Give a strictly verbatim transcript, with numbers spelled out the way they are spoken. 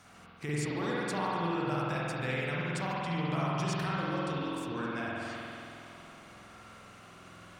Okay, so we're going to talk a little bit about that today, and I'm going to talk to you about just kind of what to look for in that.